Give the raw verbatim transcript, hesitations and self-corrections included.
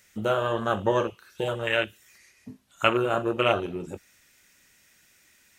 dawał na borg, ja no jak aby, aby brali ludzie.